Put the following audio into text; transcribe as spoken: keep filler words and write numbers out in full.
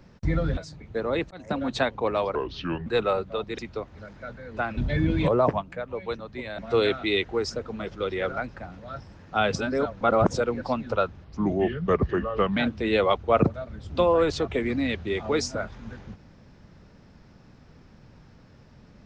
Pero ahí falta mucha colaboración de los dos distritos. Hola Juan Carlos, buenos días. Tanto de Piedecuesta como de Florida Blanca. A veces para hacer un contrato flujo perfectamente y evacuar todo eso que viene de Piedecuesta.